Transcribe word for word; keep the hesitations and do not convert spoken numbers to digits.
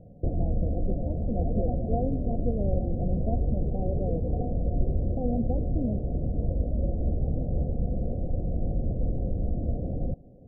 Growing popularity and investment viability. By investing in